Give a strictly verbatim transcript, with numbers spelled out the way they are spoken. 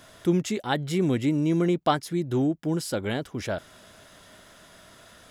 तुमची आज्जी म्हजी निमणी पांचवी धूव पूण सगळ्यांत हुशार.